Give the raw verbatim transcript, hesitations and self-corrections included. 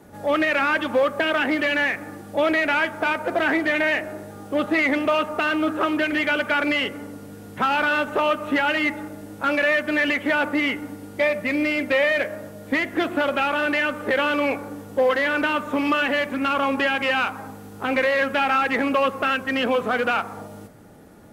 ਉਹਨੇ ਰਾਜ ਵੋਟਾਂ ਰਾਹੀਂ ਦੇਣਾ, ਉਹਨੇ ਰਾਜ ਤਾਕਤ ਰਾਹੀਂ ਦੇਣਾ। ਤੁਸੀਂ ਹਿੰਦੁਸਤਾਨ ਨੂੰ ਸਮਝਣ ਦੀ ਗੱਲ ਕਰਨੀ। ਅਠਾਰਾਂ ਸੌ ਛਿਆਲੀ ਚ ਅੰਗਰੇਜ਼ ਨੇ ਲਿਖਿਆ ਸੀ ਕਿ ਜਿੰਨੀ ਦੇਰ ਸਿੱਖ ਸਰਦਾਰਾਂ ਦੇ ਸਿਰਾਂ ਨੂੰ ਘੋੜਿਆਂ ਦਾ ਸੁੰਮਾ ਹੇਠ ਨਾ ਰੌਂਦਿਆ ਗਿਆ, ਅੰਗਰੇਜ਼ ਦਾ ਰਾਜ ਹਿੰਦੁਸਤਾਨ ਚ ਨਹੀਂ ਹੋ ਸਕਦਾ।